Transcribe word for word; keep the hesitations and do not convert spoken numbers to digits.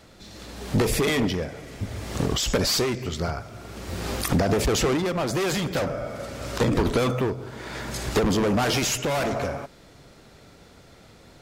defende os preceitos da, da Defensoria, mas desde então tem, portanto, temos uma imagem histórica